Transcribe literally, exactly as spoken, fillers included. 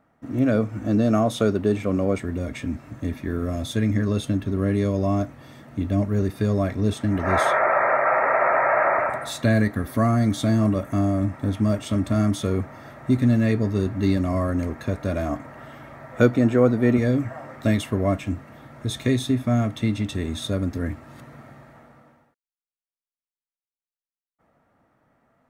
you know, and then also the digital noise reduction. If you're uh, sitting here listening to the radio a lot, you don't really feel like listening to this static or frying sound uh, as much sometimes, so you can enable the D N R and it'll cut that out. Hope you enjoyed the video. Thanks for watching. It's K C five T G T seventy-three.